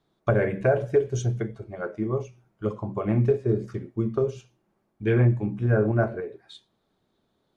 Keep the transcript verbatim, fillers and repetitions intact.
Para evitar ciertos efectos negativos, los componentes de circuitos deben cumplir algunas reglas.